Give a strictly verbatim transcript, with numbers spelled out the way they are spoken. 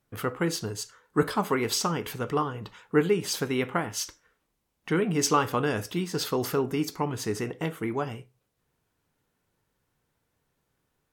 for prisoners, recovery of sight for the blind, release for the oppressed. During his life on earth, Jesus fulfilled these promises in every way.